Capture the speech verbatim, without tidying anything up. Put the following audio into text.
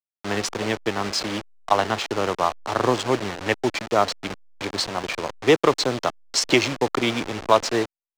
ministryně financí Alena Schillerová rozhodně nepočítá s tím, že by se navyšoval dvě procenta, stěží pokryjí inflaci